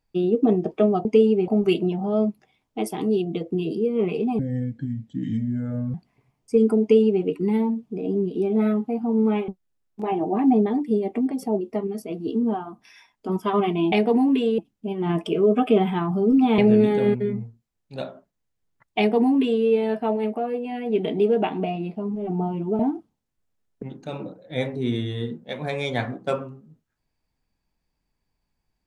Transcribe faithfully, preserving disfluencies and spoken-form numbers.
Thì giúp mình tập trung vào công ty về công việc nhiều hơn. Hai sẵn dịp được nghỉ lễ này Ê, thì chị uh... xin công ty về Việt Nam để nghỉ giải lao, cái không may may là quá may mắn thì trúng cái show Mỹ Tâm nó sẽ diễn vào tuần sau này nè. Em có muốn đi nên là kiểu rất là hào hứng nha. Em dạ. Em có muốn đi không? Em có dự định đi với bạn bè gì không hay là mời đủ đó? Mỹ Tâm em thì em hay nghe nhạc Mỹ Tâm.